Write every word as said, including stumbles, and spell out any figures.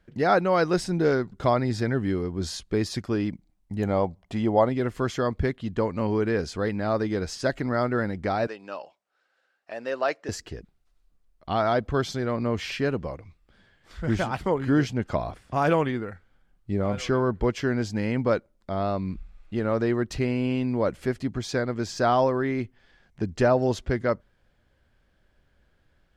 Yeah, no, I listened to Connie's interview. It was basically, you know, do you want to get a first-round pick? You don't know who it is. Right now they get a second-rounder and a guy they know. And they like this kid. I, I personally don't know shit about him. Gruz- I don't Gruzhnikov. I don't either. You know, I'm sure either. We're butchering his name, but, um, you know, they retain, what, fifty percent of his salary. The Devils pick up